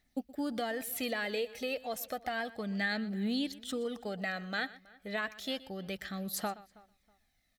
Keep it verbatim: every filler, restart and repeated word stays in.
उक्कुदल शिलालेखले अस्पतालको नाम वीर चोलको नाममा राखिएको देखाउँछ।